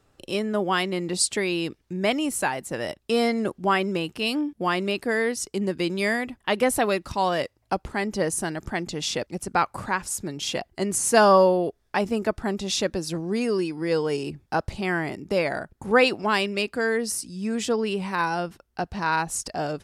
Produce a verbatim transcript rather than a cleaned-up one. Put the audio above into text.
in the wine industry, many sides of it. In winemaking, winemakers in the vineyard, I guess I would call it apprentice and apprenticeship. It's about craftsmanship. And so I think apprenticeship is really, really apparent there. Great winemakers usually have a past of